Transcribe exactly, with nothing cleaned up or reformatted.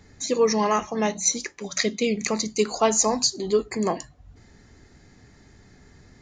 qui rejoint l'informatique pour traiter une quantité croissante de documents.